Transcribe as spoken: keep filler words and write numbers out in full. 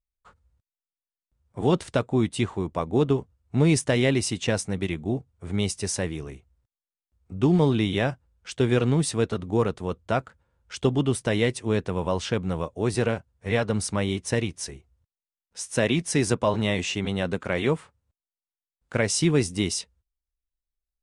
Вот в такую тихую погоду мы и стояли сейчас на берегу вместе с Авилой. Думал ли я, что вернусь в этот город вот так, что буду стоять у этого волшебного озера рядом с моей царицей? С царицей, заполняющей меня до краев? Красиво здесь.